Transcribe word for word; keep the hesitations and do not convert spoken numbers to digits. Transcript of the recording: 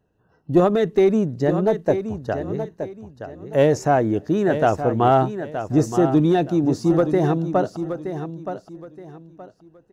جو ہمیں تیری جنت تک پہنچائے، ایسا یقین عطا فرما جس سے دنیا کی مصیبتیں ہم پر